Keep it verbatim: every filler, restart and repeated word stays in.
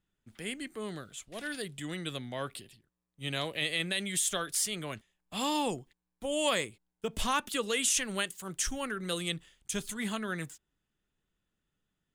baby boomers, what are they doing to the market here? You know, and, and then you start seeing going, oh, boy, the population went from two hundred million to three hundred